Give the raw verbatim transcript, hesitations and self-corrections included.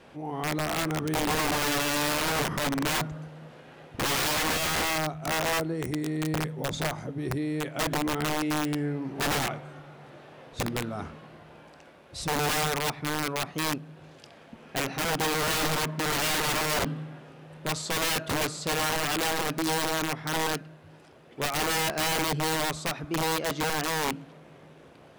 وعلى نبينا محمد وعلى آله وصحبه أجمعين، وبعد. بسم الله بسم الله الرحمن الرحيم. الحمد لله رب العالمين، والصلاة والسلام على نبينا محمد وعلى آله وصحبه أجمعين.